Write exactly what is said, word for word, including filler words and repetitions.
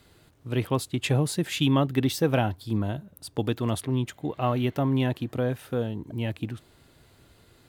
v rychlosti, čeho si všímat, když se vrátíme z pobytu na sluníčku a je tam nějaký projev, nějaký